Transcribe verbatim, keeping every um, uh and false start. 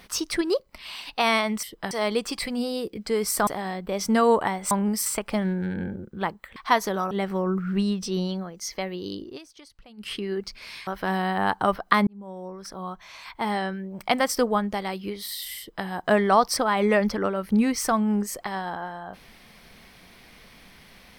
Tituni, and uh, Les Tituni, the song, uh, there's no uh, song second, like, has a lot of level reading, or it's very, it's just plain cute, of uh, of animals, or um, and that's the one that I use uh, a lot, so I learned a lot of new songs uh